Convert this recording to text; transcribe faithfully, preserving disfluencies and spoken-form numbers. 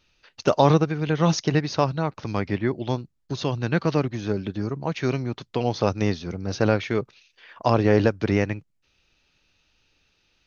İşte arada bir böyle rastgele bir sahne aklıma geliyor. Ulan bu sahne ne kadar güzeldi diyorum. Açıyorum YouTube'dan o sahneyi izliyorum. Mesela şu Arya ile Brienne'in